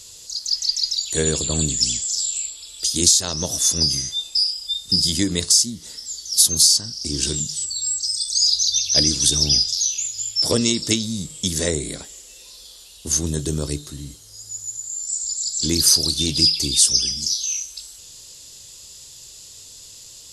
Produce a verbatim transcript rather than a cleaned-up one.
Cœur d'ennui, pieds ça morfondus, Dieu merci, son sein est joli. Allez-vous-en, prenez pays, hiver, vous ne demeurez plus. Les fourriers d'été sont venus.